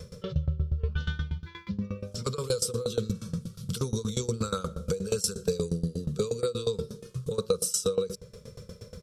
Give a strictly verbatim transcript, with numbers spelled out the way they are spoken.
Pa dobro, ja sam rođen drugog juna pedesete u Beogradu, otac Aleksandar